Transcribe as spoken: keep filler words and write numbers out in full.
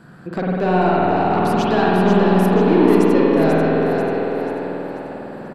Когда обсуждаем маскулинность, это